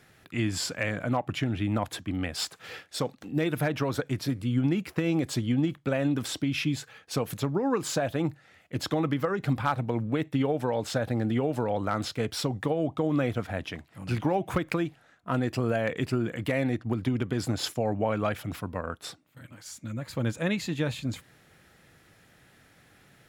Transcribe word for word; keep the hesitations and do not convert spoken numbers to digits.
is a, an opportunity not to be missed. So native hedgerows, it's a unique thing. It's a unique blend of species. So if it's a rural setting, it's going to be very compatible with the overall setting and the overall landscape. So go go native hedging. It'll grow quickly, and it'll uh, it'll again it will do the business for wildlife and for birds. Very nice. Now, next one is any suggestions